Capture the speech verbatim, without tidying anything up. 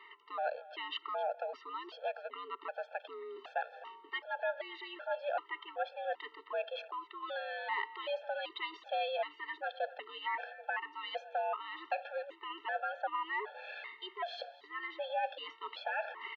I ciężko to usunąć, jak wygląda praca z takim psem. Tak naprawdę jeżeli chodzi o takie właśnie rzeczy typu jakieś kultury, to jest to najczęściej w zależności od tego, jak bardzo jest to, że tak powiem, zaawansowane i też zależy jaki jest to psiak.